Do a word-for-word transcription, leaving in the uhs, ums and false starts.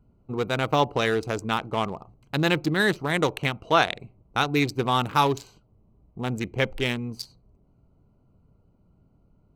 with N F L players has not gone well. And then if Damarious Randall can't play, that leaves Devon House, Lindsey Pipkins,